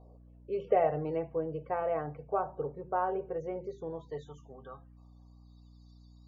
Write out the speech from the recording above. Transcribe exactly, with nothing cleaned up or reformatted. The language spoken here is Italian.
Il termine può indicare anche quattro o più pali presenti su uno stesso scudo.